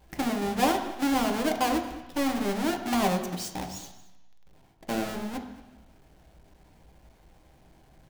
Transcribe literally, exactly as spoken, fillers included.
kanalında binaları alıp kendilerine mal etmişler.